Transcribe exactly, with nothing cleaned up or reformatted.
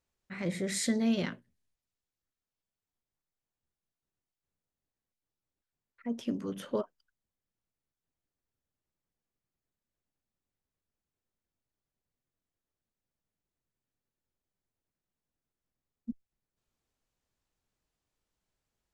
还是室内呀？还挺不错。